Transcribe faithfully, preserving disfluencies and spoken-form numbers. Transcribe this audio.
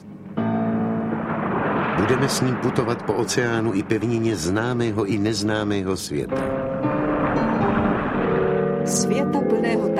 Budeme s ním putovat po oceánu i pevnině známého i neznámého světa. Světa plného